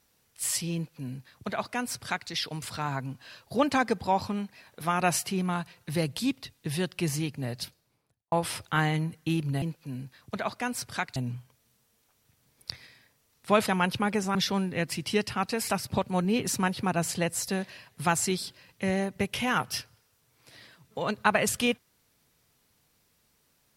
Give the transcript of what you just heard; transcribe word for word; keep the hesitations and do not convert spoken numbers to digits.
Zehnten und auch ganz praktisch umfragen. Runtergebrochen war das Thema, wer gibt, wird gesegnet. Auf allen Ebenen und auch ganz praktisch. Wolf ja manchmal gesagt, schon er zitiert hat es, das Portemonnaie ist manchmal das Letzte, was sich äh, bekehrt. Und, aber es geht